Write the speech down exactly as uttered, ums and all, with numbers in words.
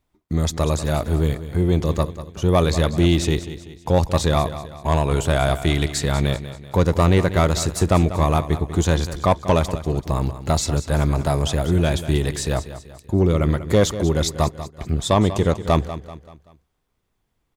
myös tällaisia hyvin, hyvin tuota, syvällisiä biisikohtaisia analyysejä ja fiiliksiä, niin koitetaan niitä käydä sit sitä mukaan läpi, kun kyseisistä kappaleista puhutaan, mutta tässä nyt enemmän tämmöisiä yleisfiiliksiä kuulijoidemme keskuudesta. Sami kirjoittaa: